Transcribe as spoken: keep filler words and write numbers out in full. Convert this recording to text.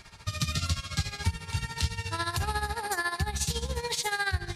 啊，心上